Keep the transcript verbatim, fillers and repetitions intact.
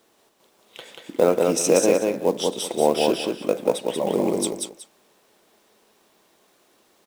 Melchizedek watched the small ship that was plowing inwards.